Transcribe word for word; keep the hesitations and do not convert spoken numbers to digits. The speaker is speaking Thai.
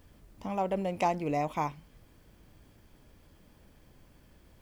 ทางเราดำเนินการอยู่แล้วค่ะ